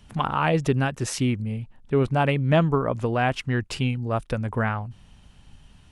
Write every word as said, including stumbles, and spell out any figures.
My eyes did not deceive me. There was not a member of the Latchmere team left on the ground.